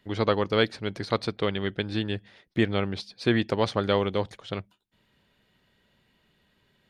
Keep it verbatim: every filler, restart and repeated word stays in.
kui sada korda väiksem näiteks atsetooni või bensiini piirnormist, see viitab asfaldiaurude ohtlikkusele.